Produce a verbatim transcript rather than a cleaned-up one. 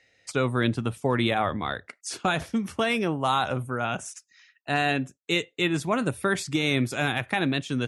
over into the forty hour mark. So I've been playing a lot of Rust, and it, it is one of the first games, and I've kind of mentioned this